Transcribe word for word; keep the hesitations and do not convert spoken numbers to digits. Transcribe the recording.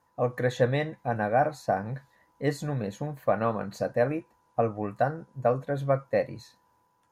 El creixement en agar-sang és només un fenomen satèl·lit al voltant d'altres bacteris.